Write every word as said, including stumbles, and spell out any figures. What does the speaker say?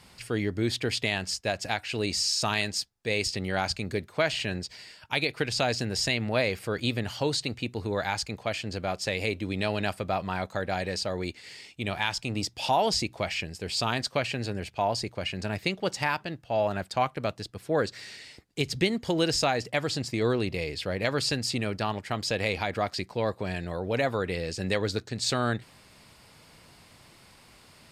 for your booster stance that's actually science-based and you're asking good questions, I get criticized in the same way for even hosting people who are asking questions about, say, hey, do we know enough about myocarditis? Are we, you know, asking these policy questions? There's science questions and there's policy questions. And I think what's happened, Paul, and I've talked about this before, is it's been politicized ever since the early days, right? Ever since, you know, Donald Trump said, hey, hydroxychloroquine or whatever it is, and there was the concern